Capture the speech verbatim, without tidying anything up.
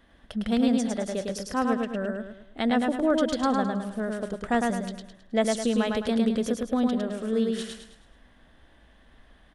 Companions had as yet discovered her, and I forbore to tell them of her for the present, lest we might again be disappointed of relief.